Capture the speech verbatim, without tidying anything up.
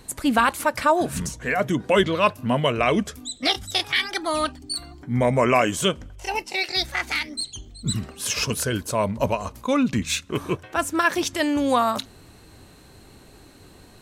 privat verkauft. Ja, du Beutelrad, Mama laut. Letztes Angebot. Mama leise. Zuzüglich Versand. Das ist schon seltsam, aber auch goldig. Was mache ich denn nur?